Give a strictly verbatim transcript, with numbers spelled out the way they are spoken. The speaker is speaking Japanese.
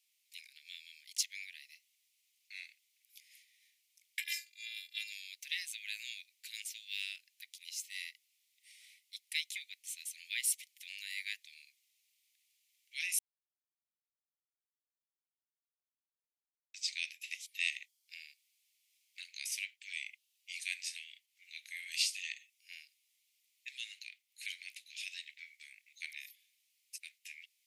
っていうかな、まあまあまあいちぶんぐらいで。うん。あの、とりあえず俺の感想は気にして、一回記憶ってさ、そのワイスピってどんな映画やと思う？ワイスピたちが出てきて、うん。なんかそれっぽいいい感じの音楽用意して、うん。で、まあなんか車とか派手にブンブンお金使って、